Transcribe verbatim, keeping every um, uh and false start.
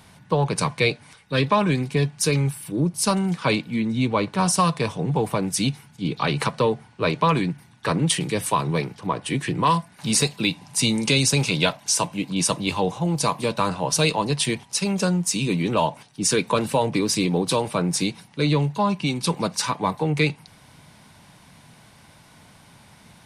多嘅襲擊。黎巴嫩嘅政府真係願意為加沙嘅恐怖分子而危及到黎巴嫩僅存嘅繁榮同埋主權嗎？以色列戰機星期日十月二十二號空襲約旦河西岸一處清真寺嘅院落，以色列軍方表示武裝分子利用該建築物策劃攻擊。